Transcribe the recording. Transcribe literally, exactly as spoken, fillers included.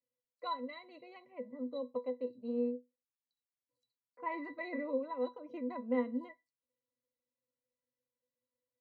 ก่อนหน้านี้ก็ยังเห็นทำตัวปกติดี ใครจะไปรู้ล่ะว่าเขาคิดแบบนั้นน่ะ